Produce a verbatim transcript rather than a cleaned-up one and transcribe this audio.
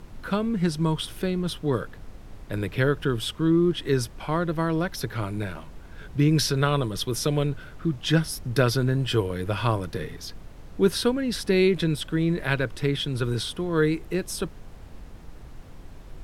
come his most famous work, and the character of Scrooge is part of our lexicon now, being synonymous with someone who just doesn't enjoy the holidays. With so many stage and screen adaptations of this story, it's a